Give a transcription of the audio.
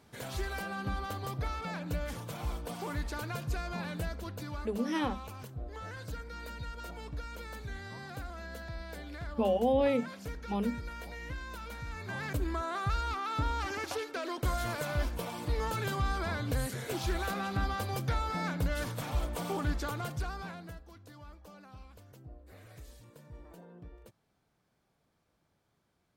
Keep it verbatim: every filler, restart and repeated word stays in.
Đúng ha. Trời ơi, món